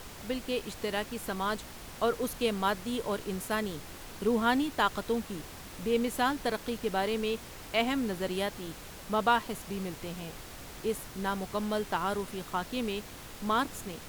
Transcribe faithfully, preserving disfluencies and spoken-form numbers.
बल्कि इश्तराकी समाज और उसके मादी और इंसानी रूहानी ताकतों की बेमिसाल तरक्की के बारे में अहम नज़रियाती मबाहिस भी मिलते हैं। इस नामुकम्मल तआरुफ़ी ख़ाके में मार्क्स ने